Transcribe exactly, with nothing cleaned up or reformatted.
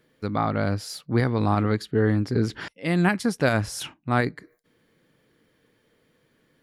about us. We have a lot of experiences, and not just us. Like